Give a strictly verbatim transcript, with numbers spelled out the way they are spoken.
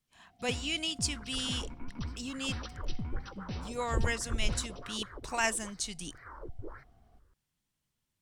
But you need to be, you need your resume to be pleasant to the